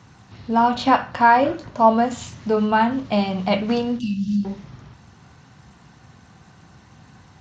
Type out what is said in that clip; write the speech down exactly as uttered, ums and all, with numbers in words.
Lau Chiap Khai, Thomas Dunman and Edwin Thumboo